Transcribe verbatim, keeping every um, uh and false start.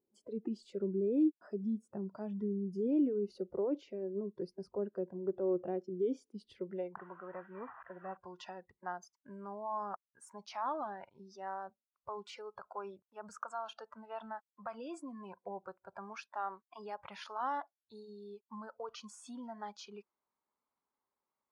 три тысячи рублей, ходить там каждую неделю и все прочее, ну, то есть насколько я там готова тратить десять тысяч рублей, грубо говоря, в месяц, когда получаю пятнадцать. Но сначала я получила такой, я бы сказала, что это, наверное, болезненный опыт, потому что я пришла, и мы очень сильно начали